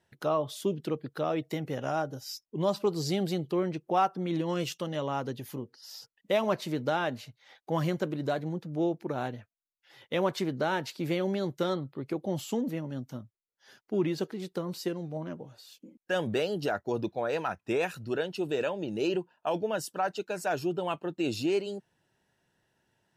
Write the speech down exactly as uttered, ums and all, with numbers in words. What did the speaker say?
tropical, subtropical e temperadas, nós produzimos em torno de quatro milhões de toneladas de frutas. É uma atividade com uma rentabilidade muito boa por área. É uma atividade que vem aumentando, porque o consumo vem aumentando. Por isso acreditamos ser um bom negócio. Também, de acordo com a Emater, durante o verão mineiro, algumas práticas ajudam a proteger e